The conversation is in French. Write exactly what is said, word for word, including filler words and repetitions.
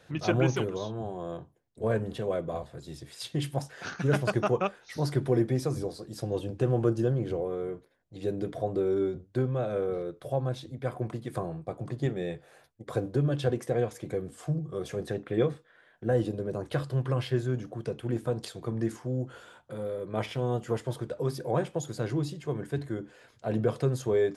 À Mitchell moins blessé que en plus. vraiment. euh, Ouais, Mitchell, ouais, bah, vas-y, c'est fini, je pense. Puis là, je pense que pour, je pense que pour les Pacers, ils, ont- ils sont dans une tellement bonne dynamique. Genre, euh, ils viennent de prendre euh, deux ma- euh, trois matchs hyper compliqués. Enfin, pas compliqués, mais ils prennent deux matchs à l'extérieur, ce qui est quand même fou euh, sur une série de playoffs. Là, ils viennent de mettre un carton plein chez eux. Du coup, t'as tous les fans qui sont comme des fous, euh, machin. Tu vois, je pense que t'as aussi. En vrai, je pense que ça joue aussi, tu vois, mais le fait que Haliburton soit,